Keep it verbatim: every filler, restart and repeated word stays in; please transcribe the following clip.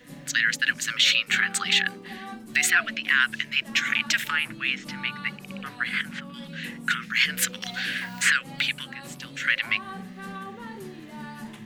Translators that it was a machine translation. They sat with the app and they tried to find ways to make the incomprehensible comprehensible, so people could still try to make